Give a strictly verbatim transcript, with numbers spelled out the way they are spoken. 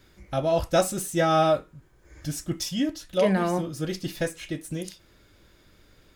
Aber auch das ist ja diskutiert, glaube genau. ich. So, so richtig fest steht's nicht.